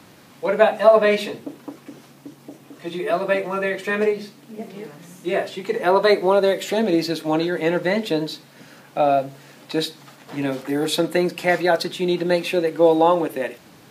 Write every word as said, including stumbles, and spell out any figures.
What about elevation? Could you elevate one of their extremities? Yes. Yes, you could elevate one of their extremities as one of your interventions. Uh, just, you know, there are some things, caveats that you need to make sure that go along with that.